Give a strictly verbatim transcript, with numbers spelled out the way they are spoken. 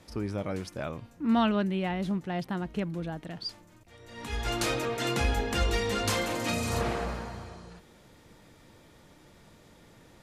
estudis de Ràdio Estel. Molt bon dia, és un plaer estar aquí amb vosaltres.